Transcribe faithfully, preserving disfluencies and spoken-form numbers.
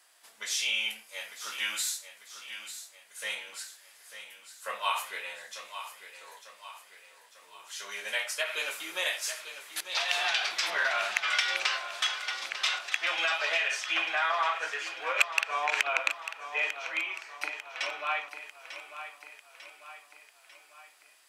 machine and produce and produce things things from off-grid energy. From off-grid energy. From off-grid energy. We'll show you the next step in a few minutes. In a few minutes. Yeah, we're uh, building up a head of steam now off of this wood. It's all uh, dead trees. No light. No light.